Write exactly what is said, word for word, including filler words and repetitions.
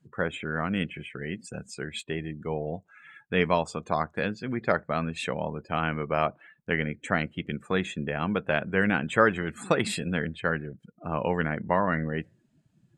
pressure on interest rates. That's their stated goal. They've also talked, as we talked about on this show all the time, about they're going to try and keep inflation down, but that they're not in charge of inflation. They're in charge of uh, overnight borrowing rates.